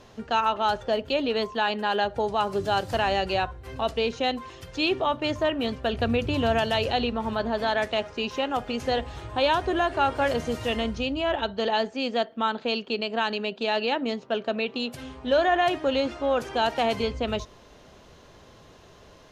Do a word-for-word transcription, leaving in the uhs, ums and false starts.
का आगाज करके लिवेज लाइन नाला को वाहगुजार कराया गया। Operation chief officer municipal committee लोहरालाई Ali Mohammad हजारा, टैक्सेशन ऑफिसर हयातुल्लाह काकड़, असिस्टेंट इंजीनियर अब्दुल अजीज अतमान खेल की निगरानी में किया गया। म्यूनसिपल कमेटी लोहरालाई पुलिस फोर्स का तहे दिल से